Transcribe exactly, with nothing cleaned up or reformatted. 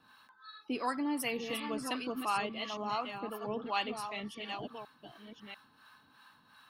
The organization was simplified and allowed for the worldwide expansion of